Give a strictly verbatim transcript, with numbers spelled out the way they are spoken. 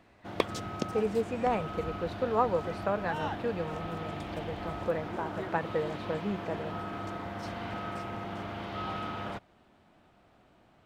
Per i residenti di questo luogo questo organo è più di un monumento, ha detto ancora il Papa, è parte della sua vita. Della...